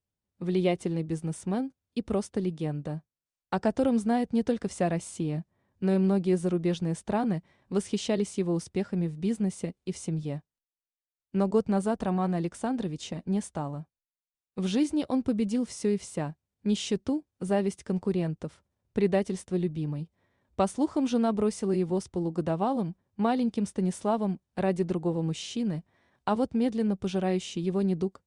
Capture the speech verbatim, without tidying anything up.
Влиятельный бизнесмен и просто легенда, о котором знает не только вся Россия, но и многие зарубежные страны восхищались его успехами в бизнесе и в семье. Но год назад Романа Александровича не стало. В жизни он победил все и вся: нищету, зависть конкурентов, предательство любимой. По слухам, жена бросила его с полугодовалым, маленьким Станиславом ради другого мужчины, а вот медленно пожирающий его недуг